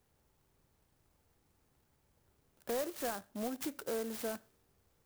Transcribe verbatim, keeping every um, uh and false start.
эльза мультик эльза